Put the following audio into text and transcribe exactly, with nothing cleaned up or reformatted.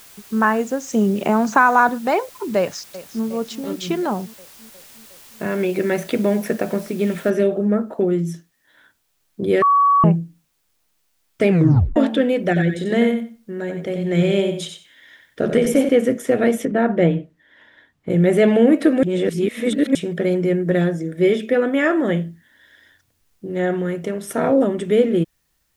Mas, assim, é um salário bem modesto. Não vou te mentir, Uhum. não. Ah, amiga, mas que bom que você tá conseguindo fazer alguma coisa. E É, tem muita oportunidade, né? Na internet. Então, tenho certeza que você vai se dar bem. É, mas é muito, muito difícil de empreender no Brasil. Vejo pela minha mãe. Minha mãe tem um salão de beleza.